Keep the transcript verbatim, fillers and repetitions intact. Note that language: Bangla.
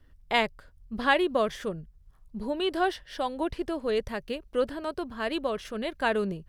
এক। ভারী বর্ষণ, ভূমিধস সংগঠিত হয়ে থাকে প্রধানত ভারী বর্ষণের কারণে।